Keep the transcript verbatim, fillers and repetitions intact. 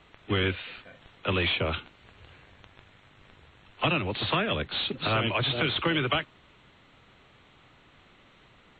with Alicia. I don't know what to say, Alex. Um, I just heard a scream in the back.